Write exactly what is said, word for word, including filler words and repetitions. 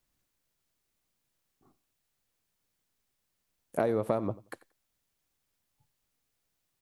ايوه فاهمك.